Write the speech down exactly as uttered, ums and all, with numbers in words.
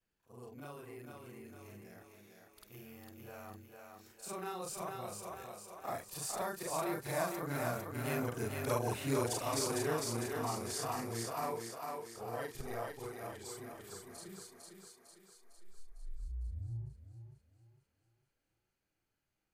a little melody, melody in there. And um, so now let's talk about it. All right, to start the audio path, we're going to begin with the double helix oscillator. We're going to come on the sine wave out, go right to the output, and just sweep the frequencies.